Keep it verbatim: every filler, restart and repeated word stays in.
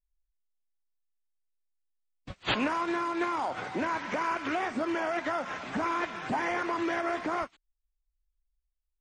No, no, no. Not God bless America. God damn America.